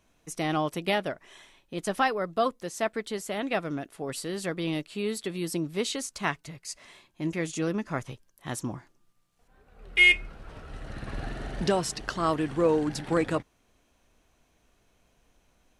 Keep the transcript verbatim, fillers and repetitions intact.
And altogether. It's a fight where both the separatists and government forces are being accused of using vicious tactics. N P R's Julie McCarthy has more. Dust-clouded roads break up